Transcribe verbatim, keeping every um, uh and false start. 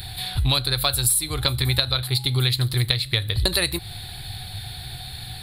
În momentul de față, sigur că îmi trimitea doar câștigurile și nu-mi trimitea și pierderi. Între timp